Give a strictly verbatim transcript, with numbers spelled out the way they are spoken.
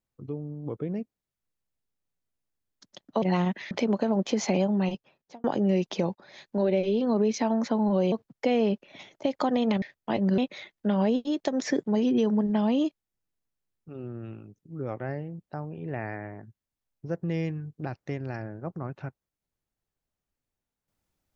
Dung buổi picnic. Ờ, là thêm một cái vòng chia sẻ không mày? Cho mọi người kiểu ngồi đấy, ngồi bên trong xong rồi ok. Thế con nên làm mọi người nói tâm sự mấy điều muốn nói. Ừm, cũng được đấy. Tao nghĩ là rất nên đặt tên là góc nói thật.